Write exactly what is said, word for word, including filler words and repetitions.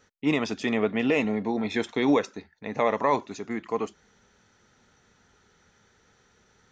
Inimesed sünnivad milleeniumibuumis justkui uuesti, neid haarab rahutus ja püüd kodust